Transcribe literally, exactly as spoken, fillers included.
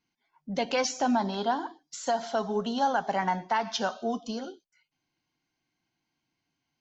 D'aquesta manera s'afavoria l'aprenentatge útil